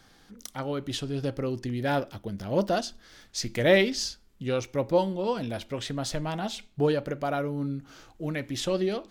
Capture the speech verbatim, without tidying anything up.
hago episodios de productividad a cuentagotas. Si queréis, yo os propongo, en las próximas semanas voy a preparar un, un episodio